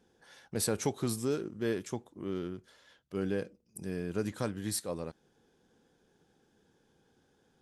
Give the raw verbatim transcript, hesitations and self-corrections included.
Mesela çok hızlı ve çok e, böyle e, radikal bir risk alarak